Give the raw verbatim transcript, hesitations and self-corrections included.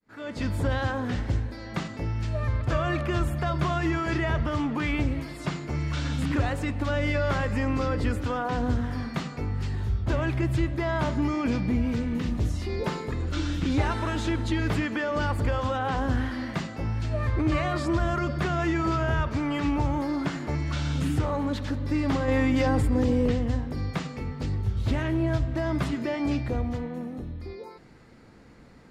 Хочется только с тобою рядом быть, скрасить твое одиночество, только тебя одну любить. Я прошепчу тебе ласково, нежно рукою обниму. Солнышко, ты мое ясное, я не отдам тебя никому.